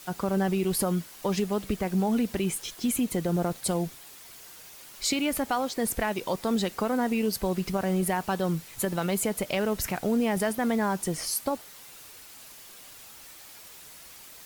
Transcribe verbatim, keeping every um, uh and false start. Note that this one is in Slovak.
a koronavírusom. O život by tak mohli prísť tisíce domorodcov. Šíria sa falošné správy o tom, že koronavírus bol vytvorený Západom. Za dva mesiace Európska únia zaznamenala cez sto